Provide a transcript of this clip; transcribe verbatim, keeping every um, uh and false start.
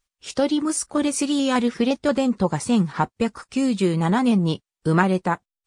一人息子レスリー・アルフレッド・デントがせんはっぴゃくきゅうじゅうななねんに生まれた。